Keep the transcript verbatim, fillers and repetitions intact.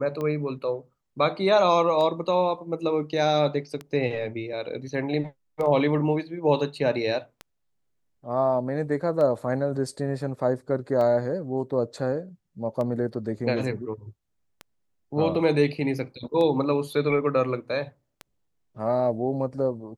मैं तो वही बोलता हूँ। बाकी यार, और और बताओ आप, मतलब क्या देख सकते हैं अभी यार? रिसेंटली में हॉलीवुड मूवीज भी बहुत अच्छी आ रही है यार। हाँ, मैंने देखा था फाइनल डेस्टिनेशन फाइव करके आया है, वो तो अच्छा है। मौका मिले तो देखेंगे अरे जरूर। ब्रो, वो तो हाँ। मैं देख ही नहीं सकता, वो मतलब उससे तो मेरे को डर लगता है। हाँ वो मतलब